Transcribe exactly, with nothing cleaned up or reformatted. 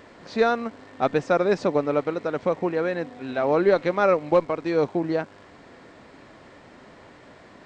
acción. A pesar de eso, cuando la pelota le fue a Julia Bennett, la volvió a quemar. Un buen partido de Julia.